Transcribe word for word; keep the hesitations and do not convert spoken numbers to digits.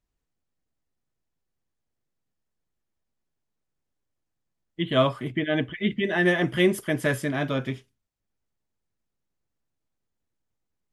Ich auch. Ich bin eine, ich bin eine, ein Prinz, Prinzessin, eindeutig.